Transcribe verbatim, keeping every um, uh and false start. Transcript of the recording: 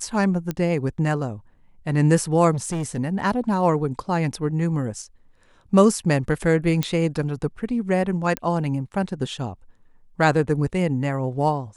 time of the day with Nello, and in this warm season and at an hour when clients were numerous. Most men preferred being shaved under the pretty red and white awning in front of the shop, rather than within narrow walls.